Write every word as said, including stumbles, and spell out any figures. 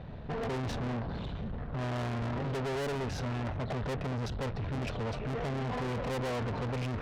smo dogovorili sa Fakultetima za sport i fizičko vaspitanje koji je trebao da podrži